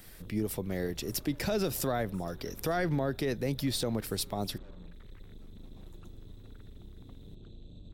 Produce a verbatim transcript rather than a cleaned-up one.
Beautiful marriage. It's because of Thrive Market. Thrive Market, thank you so much for sponsoring.